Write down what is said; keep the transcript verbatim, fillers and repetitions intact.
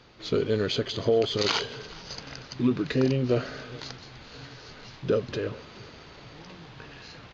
So it intersects the hole, so it's lubricating the dovetail.